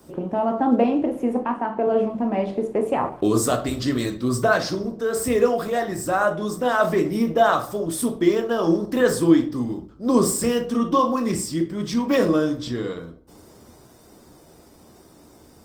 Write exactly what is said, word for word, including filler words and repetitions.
Então, ela também precisa passar pela junta médica especial. Os atendimentos da junta serão realizados na Avenida Afonso Pena cento e trinta e oito, no centro do município de Uberlândia.